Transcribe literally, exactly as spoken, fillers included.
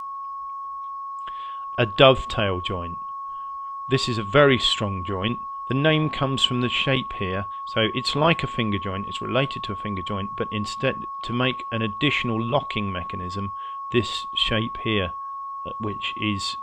A dovetail joint. This is a very strong joint. The name comes from the shape here, so it's like a finger joint, it's related to a finger joint, but instead, to make an additional locking mechanism, this shape here, which is